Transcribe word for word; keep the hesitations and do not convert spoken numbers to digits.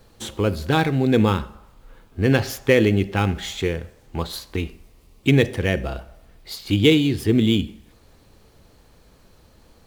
З плацдарму нема, не настелені там ще мости. І не треба з цієї землі